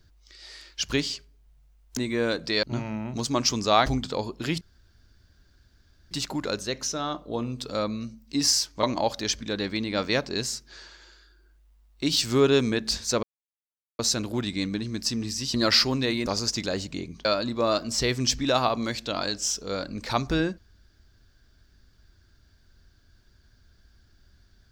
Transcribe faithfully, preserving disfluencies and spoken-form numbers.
Sprich, der, ne, mhm. muss man schon sagen, punktet auch richtig, richtig gut als Sechser und ähm, ist auch der Spieler, der weniger wert ist. Ich würde mit Sebastian Rudy gehen, bin ich mir ziemlich sicher. Ich bin ja schon derjenige, das ist die gleiche Gegend. Der lieber einen safen Spieler haben möchte als äh, einen Kampel.